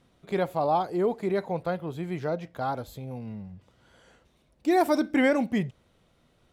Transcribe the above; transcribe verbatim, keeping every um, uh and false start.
Eu queria falar, eu queria contar, inclusive, já de cara, assim, um... Queria fazer primeiro um pedido.